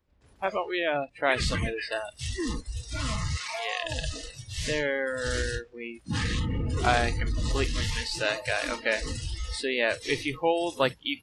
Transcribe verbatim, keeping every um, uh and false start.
How about we uh, try some of this out? Yeah. There we... I completely missed that guy. Okay. So yeah, if you hold, like, you,